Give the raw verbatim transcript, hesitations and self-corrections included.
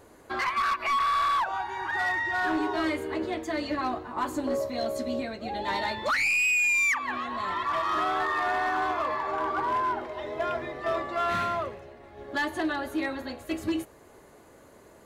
Oh, you guys, I can't tell you how awesome this feels to be here with you tonight. I mean that. I love you, JoJo! Last time I was here was like six weeks